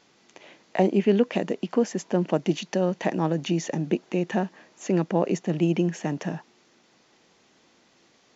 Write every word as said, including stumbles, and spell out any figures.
and if you look at the ecosystem for digital technologies and big data Singapore is the leading centre